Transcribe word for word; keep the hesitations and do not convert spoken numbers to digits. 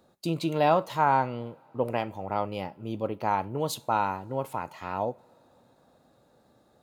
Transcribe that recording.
จริงๆแล้วทางโรงแรมของเราเนี่ยมีบริการนวดสปานวดฝ่าเท้า